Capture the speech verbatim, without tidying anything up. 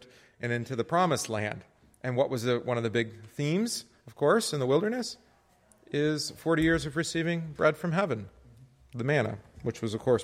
and into the promised land. And what was the, one of the big themes, of course, in the wilderness? Is forty years of receiving bread from heaven, the manna, which was, of course,